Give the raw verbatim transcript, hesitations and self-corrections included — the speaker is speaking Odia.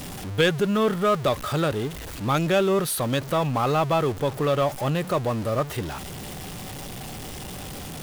ବେଦନୋରର ଦଖଲରେ ମାଙ୍ଗାଲୋର ସମେତ ମାଲାବାର ଉପକୂଳର ଅନେକ ବନ୍ଦର ଥିଲା।